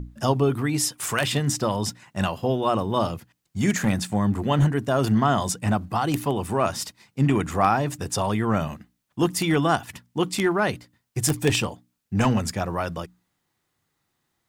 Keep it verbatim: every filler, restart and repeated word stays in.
elbow grease, fresh installs, and a whole lot of love, you transformed one hundred thousand miles and a body full of rust into a drive that's all your own. Look to your left. Look to your right. It's official. No one's got a ride like